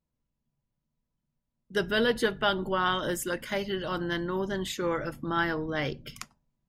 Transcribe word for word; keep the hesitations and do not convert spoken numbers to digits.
The village of Bungwahl is located on the northern shore of Myall Lake.